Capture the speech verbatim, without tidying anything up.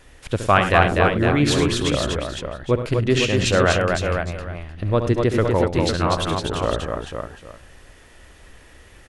to find out what your resources are, what conditions are at hand, and what the difficulties and obstacles are.